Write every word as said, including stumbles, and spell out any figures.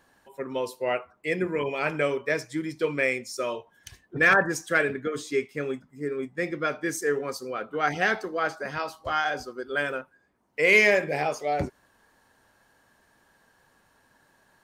for the most part in the room. I know that's Judy's domain. So now I just try to negotiate. Can we can we think about this every once in a while? Do I have to watch the Housewives of Atlanta and the Housewives